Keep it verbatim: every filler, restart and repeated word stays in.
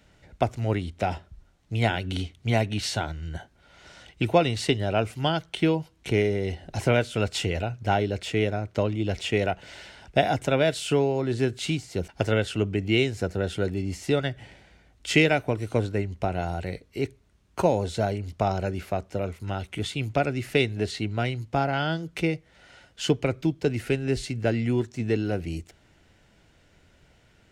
Pat Morita, Miyagi, Miyagi-san, il quale insegna a Ralph Macchio che attraverso la cera, dai la cera, togli la cera, beh, attraverso l'esercizio, attraverso l'obbedienza, attraverso la dedizione, c'era qualche cosa da imparare. E cosa impara di fatto Ralph Macchio? Si impara a difendersi, ma impara anche, soprattutto, a difendersi dagli urti della vita.